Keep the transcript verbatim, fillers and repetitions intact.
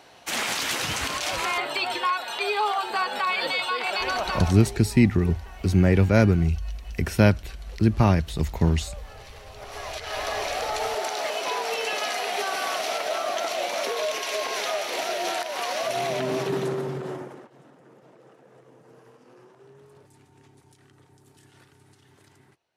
This cathedral is made of ebony, except the pipes, of course.